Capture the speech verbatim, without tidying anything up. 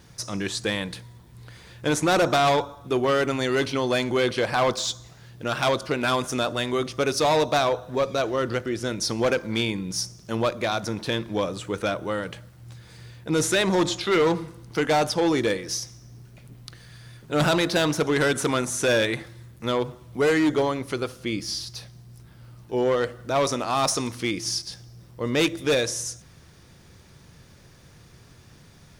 understand. And it's not about the word in the original language or how it's, you know, how it's pronounced in that language, but it's all about what that word represents and what it means and what God's intent was with that word. And the same holds true for God's holy days. You know, how many times have we heard someone say, you know, where are you going for the feast? Or that was an awesome feast. Or make this.